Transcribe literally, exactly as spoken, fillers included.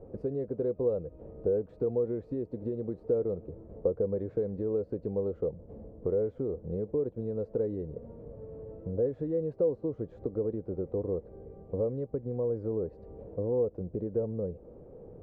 некоторые планы, так что можешь сесть где-нибудь в сторонке, пока мы решаем дела с этим малышом. Прошу, не порть мне настроение». Дальше я не стал слушать, что говорит этот урод. Во мне поднималась злость. Вот он передо мной.